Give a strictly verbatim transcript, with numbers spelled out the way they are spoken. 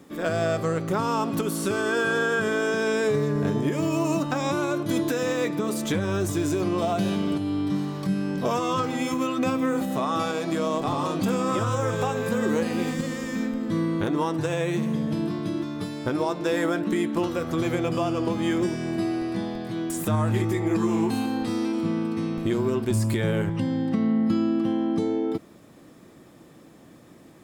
Ever come to say, and you have to take those chances in life, or you will never find your panther, your panther. And one day, and one day when people that live in the bottom of you start hitting the roof, you will be scared.